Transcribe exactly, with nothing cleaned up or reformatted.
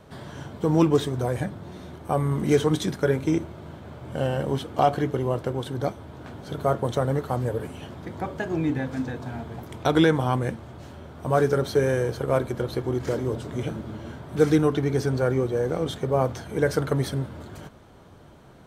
जो मूलभूत सुविधाएं हैं हम ये सुनिश्चित करें कि उस आखिरी परिवार तक वो सुविधा सरकार पहुंचाने में कामयाब रही है। तो कब तक उम्मीद है पंचायत चुनाव? अगले माह में हमारी तरफ से, सरकार की तरफ से पूरी तैयारी हो चुकी है। जल्दी नोटिफिकेशन जारी हो जाएगा और उसके बाद इलेक्शन कमीशन